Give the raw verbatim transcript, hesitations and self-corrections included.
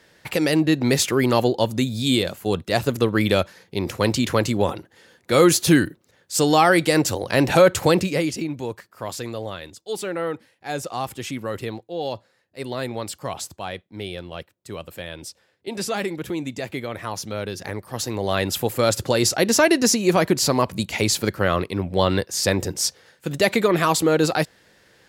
Recommended mystery novel of the year for Death of the Reader in twenty twenty-one goes to Sulari Gentill and her twenty eighteen book, Crossing the Lines, also known as After She Wrote Him, or A Line Once Crossed by me and, like, two other fans. In deciding between the Decagon House murders and Crossing the Lines for first place, I decided to see if I could sum up the case for the crown in one sentence. For the Decagon House murders, I